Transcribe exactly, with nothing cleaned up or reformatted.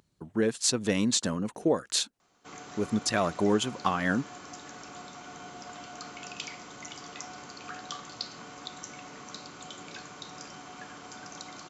rifts of veined stone of quartz, with metallic ores of iron,